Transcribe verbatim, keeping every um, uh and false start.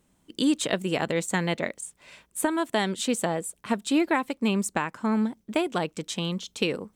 each of the other senators. Some of them, she says, have geographic names back home they'd like to change too.